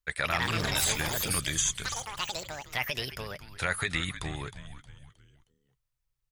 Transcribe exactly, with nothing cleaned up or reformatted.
Det kan aldrig bli sluten och dyster. Tragedi på. Tragedi på.